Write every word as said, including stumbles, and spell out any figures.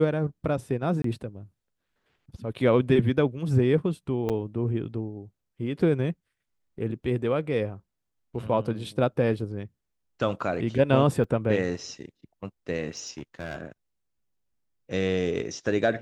era pra ser nazista, mano. Só que ó, devido a alguns erros do, do, Hi- do Hitler, né? Ele perdeu a guerra por falta de Hum, estratégias, né? Então, cara, o E que ganância também. acontece? O que acontece, cara? É, você tá ligado